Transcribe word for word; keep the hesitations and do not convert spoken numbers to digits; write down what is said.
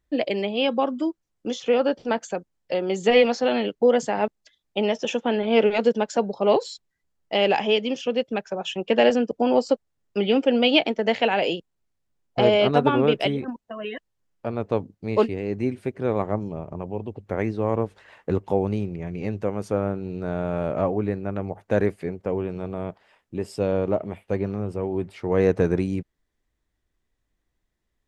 لان هي برضو مش رياضة مكسب. آه، مش زي مثلا الكورة ساعات الناس تشوفها ان هي رياضة مكسب وخلاص. آه لا، هي دي مش رياضة مكسب، عشان كده لازم تكون واثق مليون في المية انت داخل على ايه. طيب آه انا طبعا بيبقى ليها دلوقتي، مستويات. انا طب قول. ماشي، هي دي الفكرة العامة. انا برضو كنت عايز اعرف القوانين. يعني امتى مثلا آه، اقول ان انا محترف، امتى اقول ان انا لسه لا محتاج ان انا ازود شوية تدريب.